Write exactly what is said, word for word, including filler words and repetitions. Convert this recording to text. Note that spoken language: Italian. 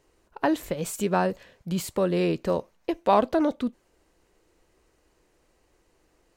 al Festival di Spoleto e portano tutti